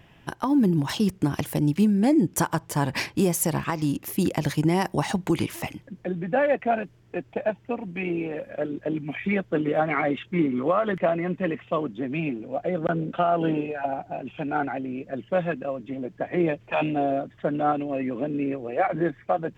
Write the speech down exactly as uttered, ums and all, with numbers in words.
أو من محيطنا الفني؟ بمن تأثر ياسر علي في الغناء وحبه للفن؟ البداية كانت التأثر بالمحيط اللي أنا عايش فيه. الوالد كان يمتلك صوت جميل، وأيضا خالي الفنان علي الفهد أوجه له التحية كان فنان ويغني ويعزف، فبت